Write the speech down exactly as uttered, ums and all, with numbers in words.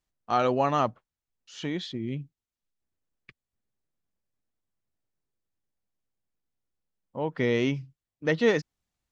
Al One Up. Sí, sí. Ok. De hecho,